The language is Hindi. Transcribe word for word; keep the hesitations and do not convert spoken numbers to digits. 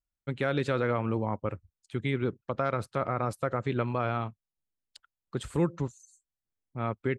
तो क्या ले चला जाएगा हम लोग वहां पर, क्योंकि पता है रास्ता रास्ता काफी लंबा है। हाँ, कुछ फ्रूट। हाँ, पेट